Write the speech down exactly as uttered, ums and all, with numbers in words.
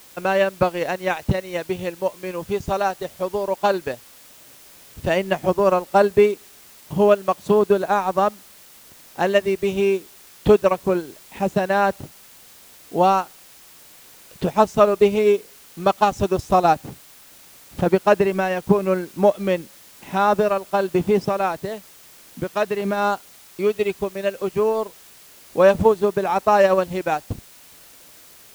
ما ينبغي أن يعتني به المؤمن في صلاته حضور قلبه، فإن حضور القلب هو المقصود الأعظم الذي به تدرك الحسنات وتحصل به مقاصد الصلاة. فبقدر ما يكون المؤمن حاضر القلب في صلاته بقدر ما يدرك من الأجور ويفوز بالعطايا والهبات.